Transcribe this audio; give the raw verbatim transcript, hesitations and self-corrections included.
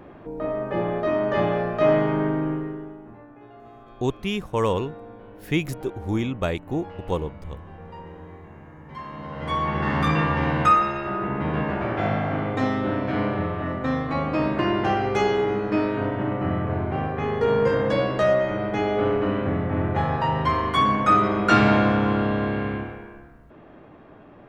অতি সৰল fixed wheel বাইকো উপলব্ধ।